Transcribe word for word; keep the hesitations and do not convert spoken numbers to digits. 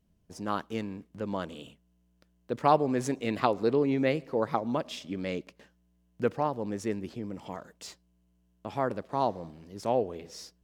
is not in the money. The problem isn't in how little you make or how much you make. The problem is in the human heart. The heart of the problem is always